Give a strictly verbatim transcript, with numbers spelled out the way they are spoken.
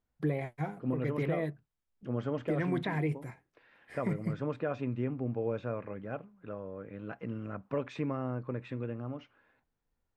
compleja Como nos porque hemos quedado, tiene, como nos hemos quedado tiene sin muchas tiempo, aristas. claro, porque como nos hemos quedado sin tiempo un poco de desarrollar, lo- en la, en la próxima conexión que tengamos,